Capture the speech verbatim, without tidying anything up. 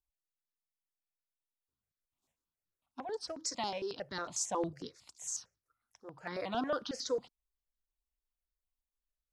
I want to talk today about soul gifts, okay? And I'm not just talking